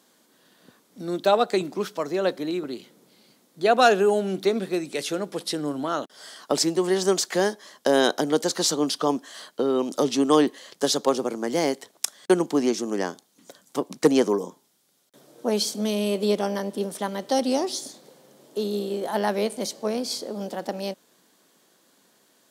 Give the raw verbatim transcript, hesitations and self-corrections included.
Notava que inclús perdia l'equilibri. Ja va arribar un temps que dic, això no pot ser normal. El símptoma és doncs, que eh, notes que segons com eh, el genoll te se posa vermellet, jo no podia agenollar, tenia dolor. Pues me dieron antiinflamatorios y a la vez después un tratamiento.